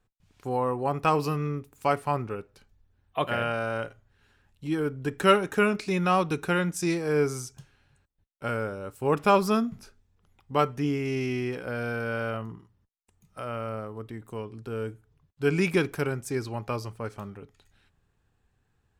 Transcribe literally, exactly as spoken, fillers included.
for one thousand five hundred. Okay. Uh, you the cur- currently now the currency is uh four thousand, but the um uh what do you call the the legal currency is one thousand five hundred.